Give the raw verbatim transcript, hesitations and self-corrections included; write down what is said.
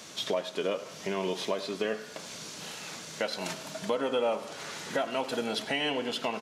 sliced it up, you know, little slices there. Got some butter that I've got melted in this pan. We're just gonna